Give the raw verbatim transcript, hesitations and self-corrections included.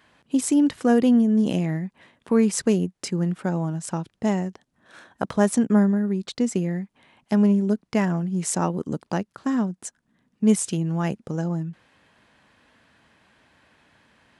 He seemed floating in the air, for he swayed to and fro on a soft bed. A pleasant murmur reached his ear, and when he looked down he saw what looked like clouds, misty and white below him.